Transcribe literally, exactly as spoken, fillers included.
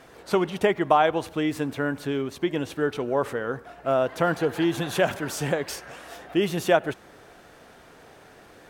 So would you take your Bibles, please, and turn to, speaking of spiritual warfare, uh, turn to Ephesians chapter six. Ephesians chapter